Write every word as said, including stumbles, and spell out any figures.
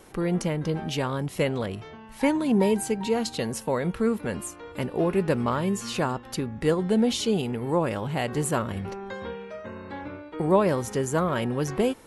Superintendent John Finley. Finley made suggestions for improvements and ordered the mines shop to build the machine Royal had designed. Royal's design was based